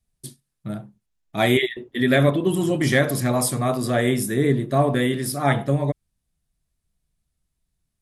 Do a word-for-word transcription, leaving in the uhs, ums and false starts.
né? Aí ele leva todos os objetos relacionados à ex dele e tal, daí eles, ah, então agora